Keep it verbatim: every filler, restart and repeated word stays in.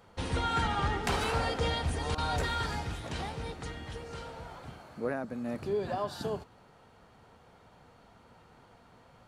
What happened, Nick? Dude, that was so